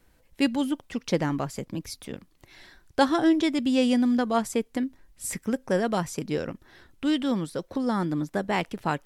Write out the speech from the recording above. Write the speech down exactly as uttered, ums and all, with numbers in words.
ve bozuk Türkçeden bahsetmek istiyorum. Daha önce de bir yayınımda bahsettim, sıklıkla da bahsediyorum. Duyduğumuzda, kullandığımızda belki fark